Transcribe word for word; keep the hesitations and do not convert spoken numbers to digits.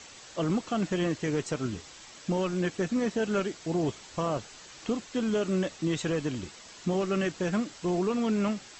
Ilmi konferensiýa geçirildi. Moğol Nefesiň eserleri urus, fars, türk dillerini neşir edildi. Moğol Nefesiň dogulun gününiň